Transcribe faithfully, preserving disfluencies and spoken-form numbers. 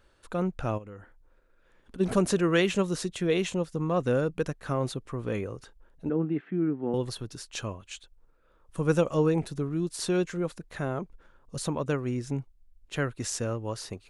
of gunpowder. But in consideration of the situation of the mother, better counsel prevailed, and only a few revolvers were discharged. For whether owing to the rude surgery of the camp or some other reason, Cherokee Sal was thinking